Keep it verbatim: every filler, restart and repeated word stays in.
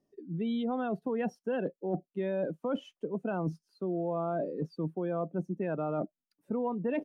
Vi har med oss två gäster och eh, först och främst så, så får jag presentera från, direkt